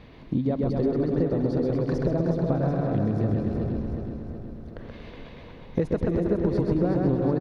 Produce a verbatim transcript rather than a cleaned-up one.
Y ya posteriormente vamos a ver lo que esperamos para el mes de abril. Esta tendencia positiva nos muestra